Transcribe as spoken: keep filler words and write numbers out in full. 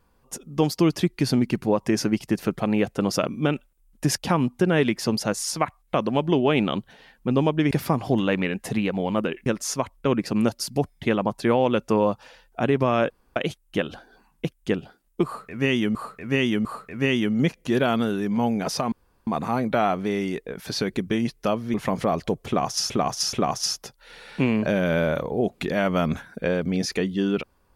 De står och trycker så mycket på att det är så viktigt för planeten och så här, men diskanterna är liksom så här svarta, de var blåa innan, men de har blivit, kan fan hålla i mer än tre månader, helt svarta och liksom nöts bort hela materialet och är det är bara, bara äckel, äckel, usch. Vi är ju, vi är ju, vi är ju mycket där nu i många sammanhang där vi försöker byta framförallt då plast, plast, plast mm. eh, och även eh, minska djur